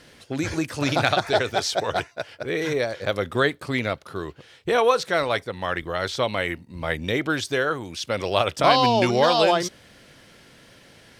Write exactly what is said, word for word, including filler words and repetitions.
completely clean out there this morning. They have a great cleanup crew. Yeah, it was kind of like the Mardi Gras. I saw my, my neighbors there who spent a lot of time oh, in New no, Orleans. I'm-